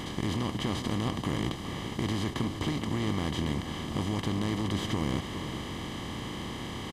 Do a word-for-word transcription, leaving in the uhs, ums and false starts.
is not just an upgrade, it is a complete reimagining of what a naval destroyer